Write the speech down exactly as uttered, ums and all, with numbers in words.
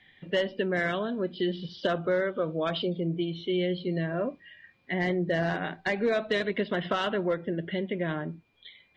Bethesda, Maryland, which is a suburb of Washington, D C, as you know. And uh, I grew up there because my father worked in the Pentagon.